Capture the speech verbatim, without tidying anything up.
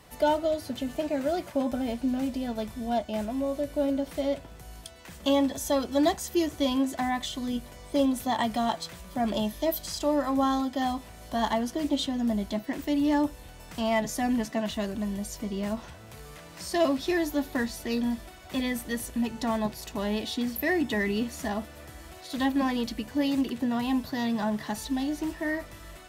goggles, which I think are really cool, but I have no idea like what animal they're going to fit. And so the next few things are actually things that I got from a thrift store a while ago, but I was going to show them in a different video, and so I'm just going to show them in this video. So here's the first thing. It is this McDonald's toy. She's very dirty, so she'll definitely need to be cleaned, even though I am planning on customizing her.